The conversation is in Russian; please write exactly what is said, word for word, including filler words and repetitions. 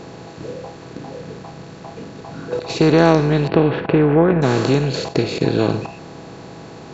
сериал ментовские войны одиннадцатый сезон